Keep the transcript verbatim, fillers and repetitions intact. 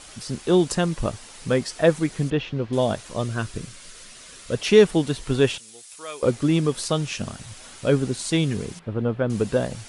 It's an ill temper makes every condition of life unhappy. A cheerful disposition will throw a gleam of sunshine over the scenery of a November day.